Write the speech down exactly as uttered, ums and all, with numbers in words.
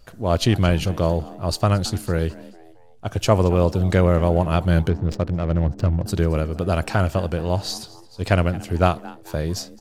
Well, I achieved my original goal. I was financially free. I could travel the world and go wherever I want. I had my own business. I didn't have anyone to tell me what to do or whatever. But then I kind of felt a bit lost. So I kind of went through that phase.